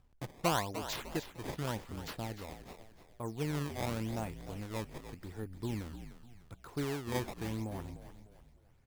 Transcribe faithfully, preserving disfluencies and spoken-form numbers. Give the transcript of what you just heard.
A thaw which skipped the snow from the sidewalk. A ringing autumn night when the locusts could be heard booming. A clear, low spring morning.